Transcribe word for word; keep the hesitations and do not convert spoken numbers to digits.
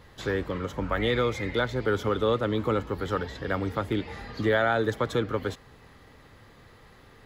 Eh, con los compañeros en clase, pero sobre todo también con los profesores. Era muy fácil llegar al despacho del profesor